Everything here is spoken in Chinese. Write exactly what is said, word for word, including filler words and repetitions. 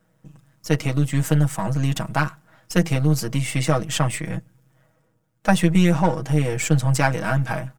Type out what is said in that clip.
在铁路局分的房子里长大，在铁路子弟学校里上学。大学毕业后，他也顺从家里的安排，